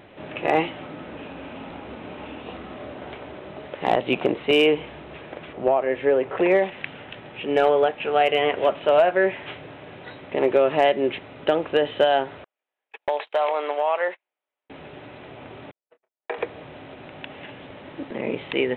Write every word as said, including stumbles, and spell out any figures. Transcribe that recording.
Okay. As you can see, water is really clear. There's no electrolyte in it whatsoever. Gonna go ahead and dunk this uh, whole cell in the water. There you see the